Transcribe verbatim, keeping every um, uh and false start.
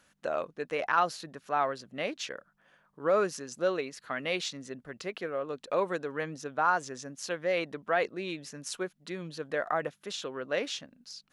though, that they ousted the flowers of nature. Roses, lilies, carnations in particular looked over the rims of vases and surveyed the bright leaves and swift dooms of their artificial relations.